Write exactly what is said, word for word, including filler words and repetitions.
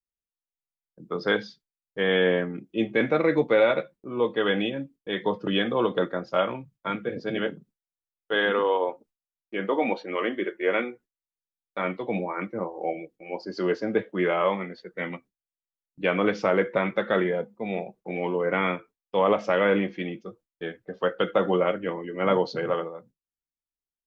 Entonces, eh, intentan recuperar lo que venían eh, construyendo o lo que alcanzaron antes de ese nivel, pero siento como si no lo invirtieran tanto como antes o, o como si se hubiesen descuidado en ese tema. Ya no le sale tanta calidad como, como lo era toda la saga del infinito, que, que fue espectacular, yo, yo me la gocé, la verdad.